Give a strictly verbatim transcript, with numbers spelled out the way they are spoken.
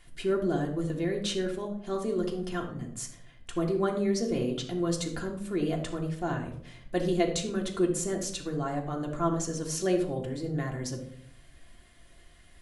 pure blood with a very cheerful, healthy-looking countenance, twenty-one years of age, and was to come free at twenty-five, but he had too much good sense to rely upon the promises of slaveholders in matters of